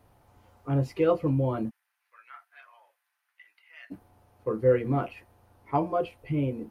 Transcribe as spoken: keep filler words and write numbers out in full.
On a scale from one, for not at all, and ten, for very much, how much pain